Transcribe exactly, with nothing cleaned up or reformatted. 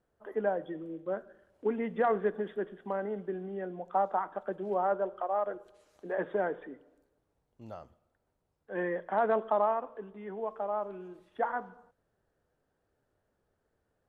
إلى جنوبه، واللي تجاوزت نسبة ثمانين بالمئة المقاطعة. أعتقد هو هذا القرار الأساسي. نعم. آه هذا القرار اللي هو قرار الشعب